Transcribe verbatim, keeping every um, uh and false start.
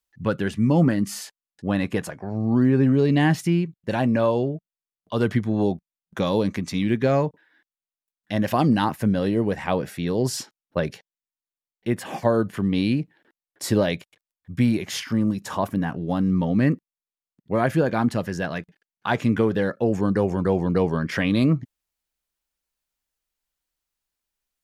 But there's moments when it gets like really, really nasty that I know other people will go and continue to go. And if I'm not familiar with how it feels, like it's hard for me to like be extremely tough in that one moment. Where I feel like I'm tough is that like I can go there over and over and over and over in training.